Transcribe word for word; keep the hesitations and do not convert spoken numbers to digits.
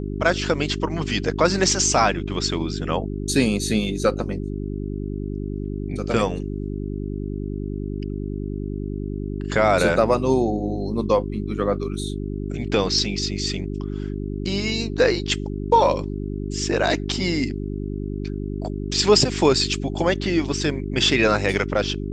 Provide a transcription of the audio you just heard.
praticamente promovido. É quase necessário que você use, não? Sim, sim, exatamente. Exatamente. Então, cara... Você tava no, no doping dos jogadores. Então, sim, sim, sim. E daí, tipo, pô, será que... Se você fosse, tipo, como é que você mexeria na regra pra